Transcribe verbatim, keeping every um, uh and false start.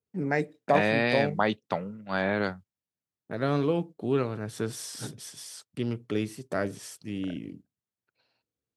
Mike É, Tofton. Myton, era. Era uma loucura, mano, essas, essas gameplays e tais de